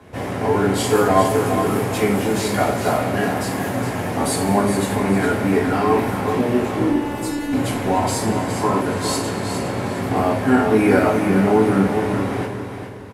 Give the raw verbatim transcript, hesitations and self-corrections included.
We're going to start off with our changes. Scott dot net. Uh, some more news coming out of Vietnam. Each blossom harvest. Uh, apparently, uh, the northern